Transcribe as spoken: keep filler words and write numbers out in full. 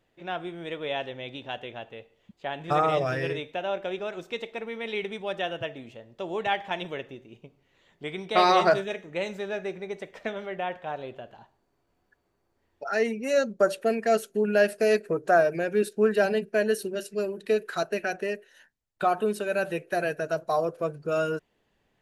ना अभी भी मेरे को याद है मैगी खाते खाते शांति से हाँ ग्रैंड देखता था, और कभी कभार उसके चक्कर में मैं लेट भी पहुंच जाता था ट्यूशन, तो वो डांट खानी पड़ती थी। लेकिन क्या ग्रैंड ग्रैंड सीजर देखने के चक्कर में मैं डांट खा लेता था। भाई ये बचपन का स्कूल लाइफ का एक होता है। मैं भी स्कूल जाने के पहले सुबह सुबह उठ के खाते खाते कार्टून्स वगैरह देखता रहता था, पावर पफ गर्ल्स,